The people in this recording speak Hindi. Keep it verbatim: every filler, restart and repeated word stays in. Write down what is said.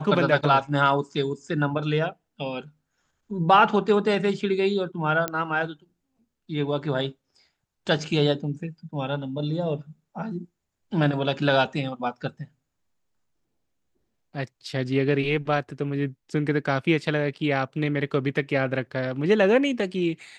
बंदा क्लास में, हाँ उससे उससे नंबर लिया और बात होते होते ऐसे ही छिड़ गई और तुम्हारा नाम आया तो तुम, ये हुआ कि भाई टच किया जाए तुमसे, तो तुम्हारा नंबर लिया और आज मैंने बोला कि लगाते हैं और बात करते हैं। अच्छा जी, अगर ये बात है तो मुझे सुन के तो काफ़ी अच्छा लगा कि आपने मेरे को अभी तक याद रखा है। मुझे लगा नहीं था कि